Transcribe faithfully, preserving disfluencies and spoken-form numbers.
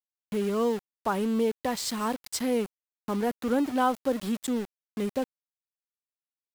हे यौ, पानिमे एकटा शार्क छै। हमरा तुरन्त नाव पर घीचू, नहि तँ